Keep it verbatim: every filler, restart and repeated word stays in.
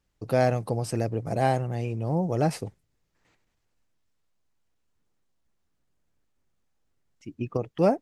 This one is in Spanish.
tocaron, cómo se la prepararon ahí, ¿no? Golazo. Sí, y Courtois.